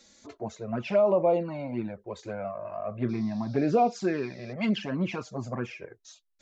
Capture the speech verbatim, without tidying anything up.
после начала войны или после объявления мобилизации или меньше, они сейчас возвращаются.